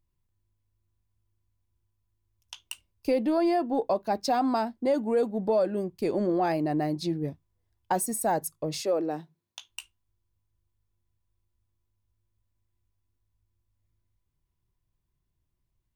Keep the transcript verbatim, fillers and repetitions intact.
Kedu onye bụ ọkachamma n'egwuregwu bọọlụ nke ụmụnwaanyị na Naịjirịa? Asisat Oshoala.